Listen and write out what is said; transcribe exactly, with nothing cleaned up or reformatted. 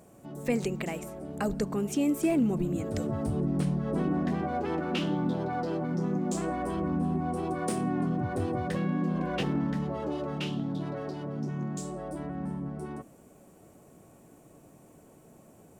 Feldenkrais, autoconciencia en movimiento.